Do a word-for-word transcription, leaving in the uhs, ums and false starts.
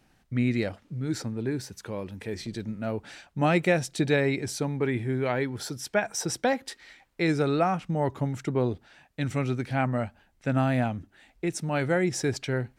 media, Moose on the Loose it's called, in case you didn't know. My guest today is somebody who I suspect, suspect is a lot more comfortable in front of the camera than I am. It's my very sister,